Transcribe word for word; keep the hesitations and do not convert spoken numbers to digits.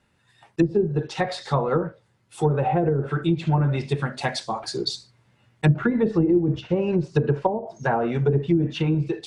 This is the text color for the header for each one of these different text boxes. And previously it would change the default value, but if you had changed it